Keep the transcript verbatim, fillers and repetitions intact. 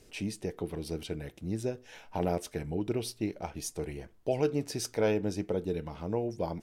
číst jako v rozevřené knize Hanácké moudrosti a historie. Pohlednici z kraje mezi pradědem a Hanou vám